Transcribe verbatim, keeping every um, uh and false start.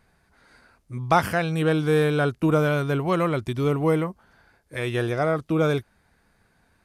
baja el nivel de la altura de, del vuelo, la altitud del vuelo, eh, y al llegar a la altura del